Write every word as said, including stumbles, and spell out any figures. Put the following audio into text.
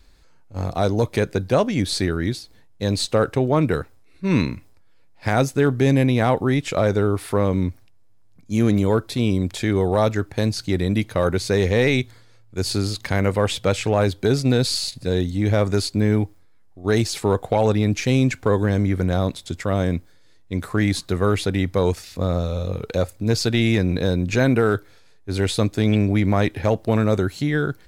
Uh, I look at the W Series and start to wonder, hmm, has there been any outreach either from you and your team to a Roger Penske at IndyCar to say, hey, this is kind of our specialized business. Uh, you have this new race for equality and change program you've announced to try and increase diversity, both uh, ethnicity and, and gender. Is there something we might help one another here?